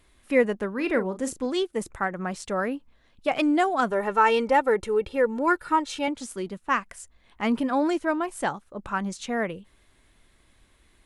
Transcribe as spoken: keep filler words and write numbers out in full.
fear that the reader will disbelieve this part of my story, yet in no other have I endeavored to adhere more conscientiously to facts, and can only throw myself upon his charity.